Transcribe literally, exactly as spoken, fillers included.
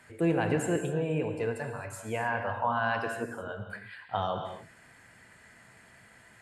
对啦，就是因为我觉得在马来西亚的话，就是可能呃